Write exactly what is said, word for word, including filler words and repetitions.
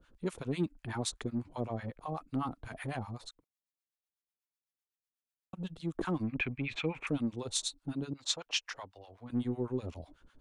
if it ain't asking what I ought not to ask, how did you come to be so friendless and in such trouble when you were little?